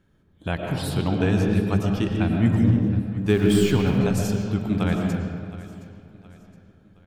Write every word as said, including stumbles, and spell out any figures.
La course landaise est pratiquée à Mugron dès le sur la place de Condrette.